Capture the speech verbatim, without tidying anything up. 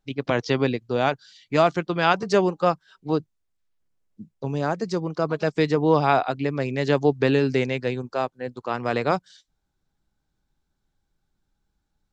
के पर्चे में लिख दो यार। यार फिर तुम्हें याद है जब उनका वो तुम्हें याद है जब उनका मतलब फिर जब वो हाँ, अगले महीने जब वो बिल देने गई उनका अपने दुकान वाले का।